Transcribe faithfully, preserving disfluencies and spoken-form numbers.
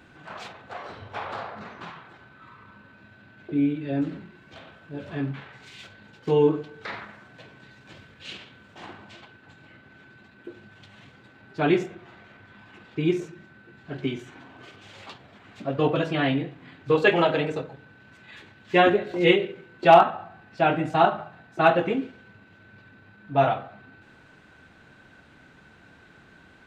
P M M. तो चालीस, तीस और तीस, और दो प्लस यहाँ आएंगे, दो से गुणा करेंगे सबको। क्या ए चार, चार तीन सात, सात तीन बारह।